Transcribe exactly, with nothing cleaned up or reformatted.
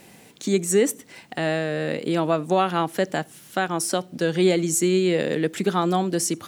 qui existent euh, et on va voir en fait à faire en sorte de réaliser euh, le plus grand nombre de ces